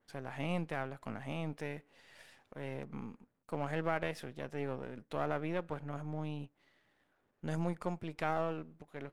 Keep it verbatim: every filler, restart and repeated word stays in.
O sea, la gente, hablas con la gente. Eh, como es el bar, eso, ya te digo, de toda la vida, pues no es muy, no es muy complicado, porque los